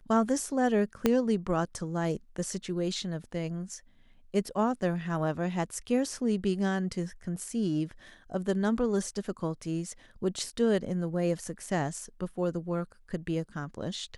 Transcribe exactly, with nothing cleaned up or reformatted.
While this letter clearly brought to light the situation of things, its author, however, had scarcely begun to conceive of the numberless difficulties which stood in the way of success before the work could be accomplished.